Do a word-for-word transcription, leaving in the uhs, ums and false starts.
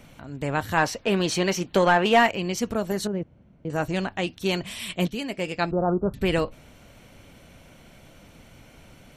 de bajas emisiones, y todavía en ese proceso de civilización hay quien entiende que hay que cambiar hábitos, pero